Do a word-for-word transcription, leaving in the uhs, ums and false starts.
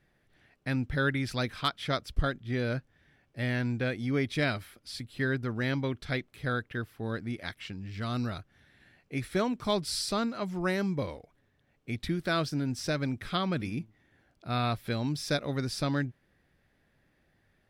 And parodies like Hot Shots Part Deux and uh, U H F secured the Rambo-type character for the action genre. A film called Son of Rambo, a two thousand seven comedy uh, film set over the summer.